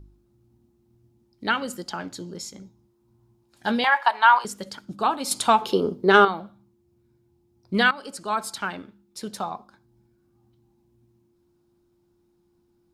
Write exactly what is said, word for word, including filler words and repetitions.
Now is the time to listen. America, now is the time. God is talking now. Now it's God's time to talk.